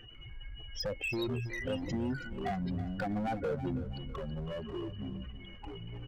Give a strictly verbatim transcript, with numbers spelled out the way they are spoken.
Sachin, Rati, and Kamala Devi.